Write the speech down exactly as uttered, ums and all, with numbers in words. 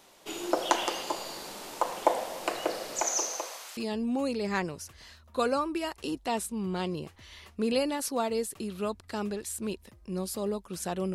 Muy lejanos, Colombia y Tasmania. Milena Suárez y Rob Campbell Smith no solo cruzaron